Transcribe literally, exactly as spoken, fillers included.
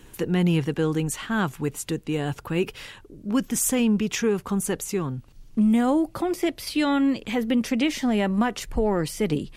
that many of the buildings have withstood the earthquake. Would the same be true of Concepcion? No, Concepcion has been traditionally a much poorer city.